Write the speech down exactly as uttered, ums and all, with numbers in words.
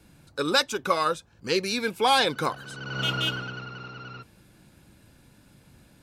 electric cars, maybe even flying cars.